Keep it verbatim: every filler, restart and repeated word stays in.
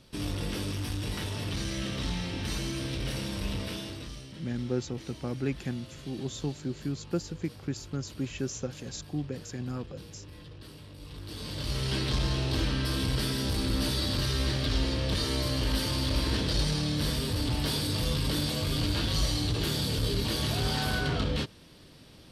Members of the public can also fulfill specific Christmas wishes such as school bags and ovens.